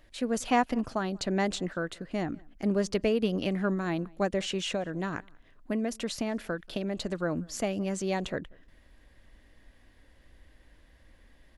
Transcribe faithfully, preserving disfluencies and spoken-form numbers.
She was half inclined to mention her to him, and was debating in her mind whether she should or not, when Mister Sandford came into the room, saying as he entered,